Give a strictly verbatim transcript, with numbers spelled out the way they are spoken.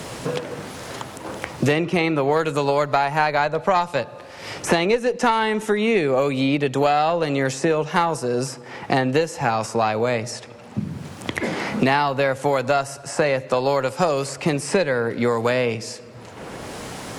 Then came the word of the Lord by Haggai the prophet, saying, Is it time for you, O ye, to dwell in your sealed houses, and this house lie waste? Now therefore thus saith the Lord of hosts, Consider your ways.